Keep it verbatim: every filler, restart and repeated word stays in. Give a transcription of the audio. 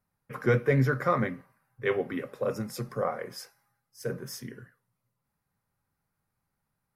"If good things are coming, they will be a pleasant surprise," said the seer.